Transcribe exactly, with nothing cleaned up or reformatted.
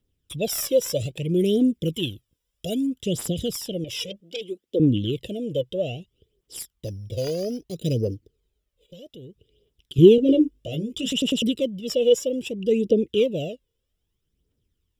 स्वस्य सहकर्मिणां प्रति पञ्चसहस्रं शब्दयुक्तं लेखनं दत्त्वा स्तब्धोऽम् अकरवम्। सा तु केवलं पञ्चदशाधिकद्विसहस्रं शब्दयुतम् एव